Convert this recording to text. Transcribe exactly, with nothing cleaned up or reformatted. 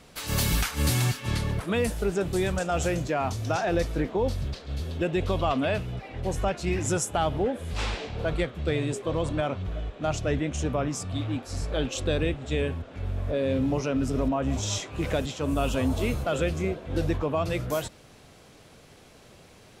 My prezentujemy narzędzia dla elektryków dedykowane w postaci zestawów. Tak jak tutaj jest to rozmiar nasz największy walizki X L cztery, gdzie e, możemy zgromadzić kilkadziesiąt narzędzi, narzędzi dedykowanych właśnie